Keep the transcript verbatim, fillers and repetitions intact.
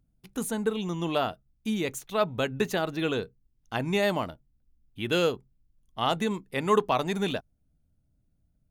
Health സെന്ററിൽ നിന്നുള്ള ഈ എക്സ്ട്രാ ബെഡ് ചാർജുകള് അന്യായമാണ്. ഇത് ആദ്യം എന്നോട് പറഞ്ഞിരുന്നില്ല.